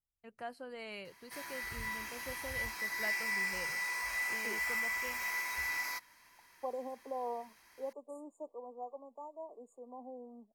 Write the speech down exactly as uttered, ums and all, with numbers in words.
El caso de, tú dices que intentas hacer este, platos ligeros. Eh, Sí. como que, Por ejemplo, fíjate que hice, como estaba comentando, hicimos un,